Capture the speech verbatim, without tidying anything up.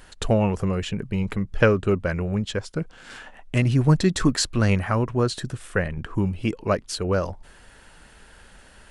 torn with emotion at being compelled to abandon Winchester, and he wanted to explain how it was to the friend whom he liked so well.